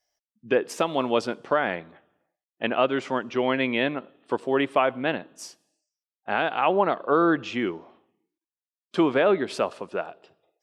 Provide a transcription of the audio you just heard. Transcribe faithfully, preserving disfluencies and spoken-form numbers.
that someone wasn't praying and others weren't joining in for forty-five minutes. I, I want to urge you to avail yourself of that.